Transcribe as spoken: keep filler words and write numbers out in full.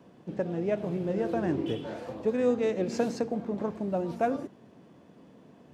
intermediarlos inmediatamente. Yo creo que el C E N S E cumple un rol fundamental.